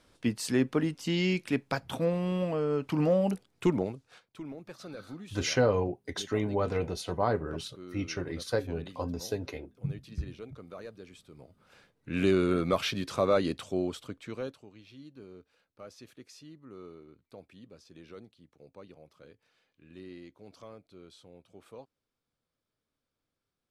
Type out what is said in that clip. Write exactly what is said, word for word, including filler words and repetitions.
Les politiques, les patrons, euh, tout le monde? Tout le monde. Tout le monde, personne n'a voulu. The show, Extreme Weather The Survivors, featured a segment on the sinking. On a utilisé les jeunes comme variable d'ajustement. Le marché du travail est trop structuré, trop rigide, pas assez flexible. Tant pis, bah, c'est les jeunes qui ne pourront pas y rentrer. Les contraintes sont trop fortes.